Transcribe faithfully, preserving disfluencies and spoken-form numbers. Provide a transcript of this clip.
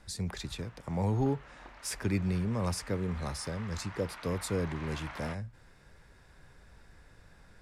Musím křičet a mohu s klidným a laskavým hlasem říkat to, co je důležité.